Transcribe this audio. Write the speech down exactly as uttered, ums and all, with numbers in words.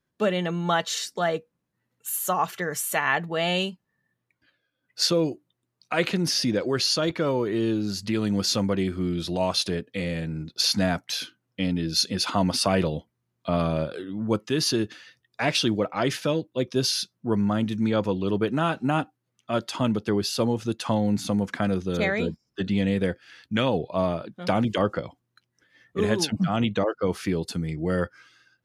but in a much like softer, sad way. So I can see that where Psycho is dealing with somebody who's lost it and snapped and is, is homicidal. Uh, what this is actually what I felt like this reminded me of a little bit, not, not a ton, but there was some of the tone, some of kind of the, the, the D N A there. No, uh, oh. Donnie Darko. It Ooh. had some Donnie Darko feel to me where